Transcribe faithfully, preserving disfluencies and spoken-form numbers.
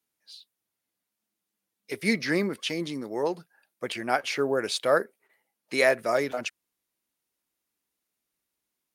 If you dream of changing the world, but you're not sure where to start, the Add Value to Entre